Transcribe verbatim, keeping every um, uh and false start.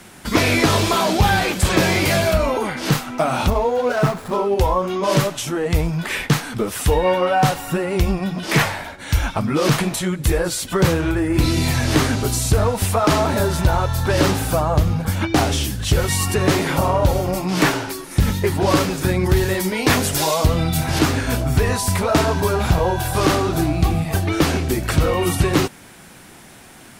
Me on my way to you. I hold out for one more drink before I think I'm looking too desperately, but so far has not been fun. I should just stay home. If one thing really means one, this club will hopefully be closed in